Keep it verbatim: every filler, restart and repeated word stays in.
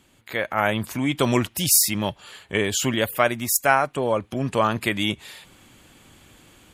ha influito moltissimo eh, sugli affari di Stato, al punto anche di